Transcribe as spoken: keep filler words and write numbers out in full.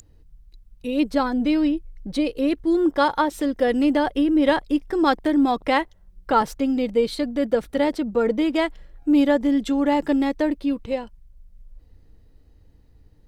एह् जानदे होई जे एह् भूमिका हासल करने दा एह् मेरा इकमात्तर मौका ऐ, कास्टिंग निर्देशक दे दफतरै च बड़दे गै मेरा दिल जोरै कन्नै धड़की उट्ठेआ।